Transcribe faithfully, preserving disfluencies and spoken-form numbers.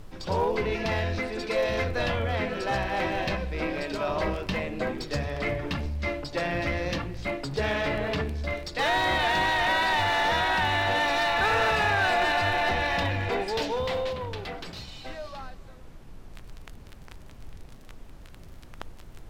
Holding hands together and laughing, and all then you dance, dance, dance, dance. Oh, oh, oh.